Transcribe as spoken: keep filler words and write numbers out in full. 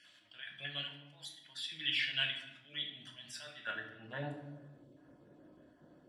Vengono proposti possibili scenari futuri influenzati dalle tendenze